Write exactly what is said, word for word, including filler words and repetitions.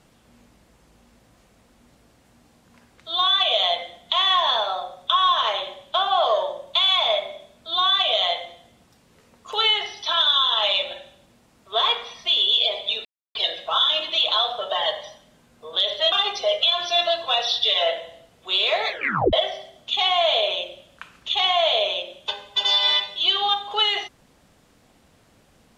Lion. L I O N. Lion. Quiz time. Let's see if you can find the alphabet. Listen to answer the question. Where is K? K. You quiz.